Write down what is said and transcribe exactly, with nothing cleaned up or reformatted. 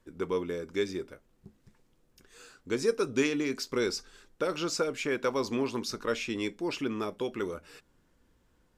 добавляет газета. Газета Daily Express также сообщает о возможном сокращении пошлин на топливо